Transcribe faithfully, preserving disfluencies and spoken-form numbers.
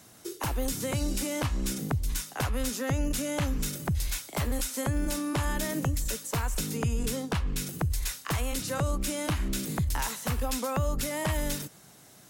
I've been thinking, I've been drinking, anything the matter needs to toss the feeling. I ain't joking, I think I'm broken.